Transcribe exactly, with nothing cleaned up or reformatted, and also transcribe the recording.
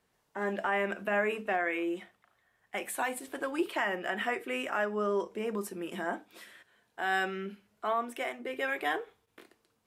and I am very, very excited for the weekend, and hopefully I will be able to meet her. Um, arms getting bigger again.